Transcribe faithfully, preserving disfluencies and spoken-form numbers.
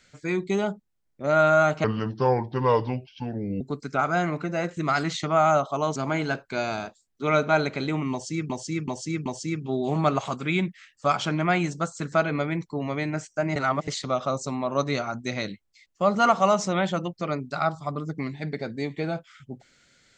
ايه وكده. آه كلمتها وقلت لها يا دكتور وكنت تعبان وكده، قالت لي معلش بقى خلاص زمايلك آه، دول بقى اللي كان ليهم النصيب نصيب نصيب نصيب وهم اللي حاضرين، فعشان نميز بس الفرق ما بينكم وما بين الناس التانية اللي معلش بقى خلاص المرة دي عديها لي. فقلت لها خلاص ماشي يا دكتور، انت عارف حضرتك بنحبك قد ايه وكده.